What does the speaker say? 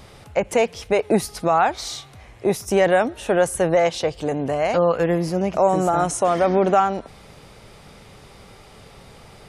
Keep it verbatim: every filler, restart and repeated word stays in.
etek ve üst var. Üst yarım, şurası V şeklinde. O Eurovision'a gittin Ondan sen. sonra buradan